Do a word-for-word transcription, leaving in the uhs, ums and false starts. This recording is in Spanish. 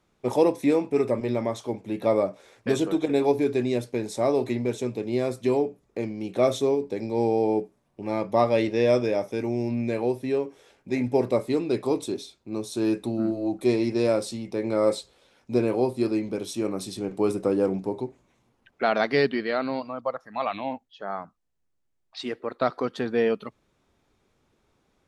Mejor opción, pero también la más complicada. No sé Eso tú qué es. negocio tenías pensado, qué inversión tenías. Yo, en mi caso, tengo una vaga idea de hacer un negocio de importación de coches. No sé Mm. tú qué idea así tengas de negocio, de inversión, así si me puedes detallar un poco. La verdad que tu idea no, no me parece mala, ¿no? O sea, si exportas coches de otros